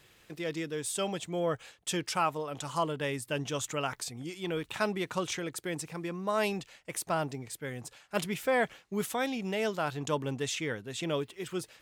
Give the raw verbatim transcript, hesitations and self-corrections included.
The idea there's so much more to travel and to holidays than just relaxing. You, you know, it can be a cultural experience, it can be a mind-expanding experience. And to be fair, we finally nailed that in Dublin this year. This, you know, it, it was